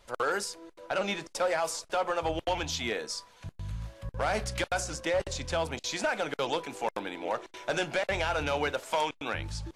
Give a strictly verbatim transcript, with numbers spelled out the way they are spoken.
hers. I don't need to tell you how stubborn of a woman she is. Right? Gus is dead, she tells me she's not gonna go looking for him anymore. And then bang, out of nowhere, the phone rings.